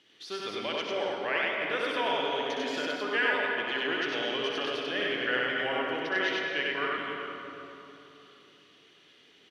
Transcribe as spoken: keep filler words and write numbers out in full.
Says it much more, right? It does it all at only two cents per gallon, with the original most trusted name in gravity water filtration, Big Berkey.